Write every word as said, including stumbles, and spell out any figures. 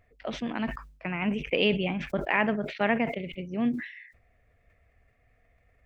اصلا انا ك- كان عندي اكتئاب يعني، فكنت قاعده بتفرج على التلفزيون